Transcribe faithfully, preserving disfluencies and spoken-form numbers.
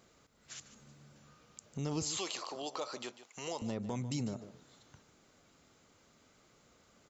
На высоких каблуках идет модная бомбина.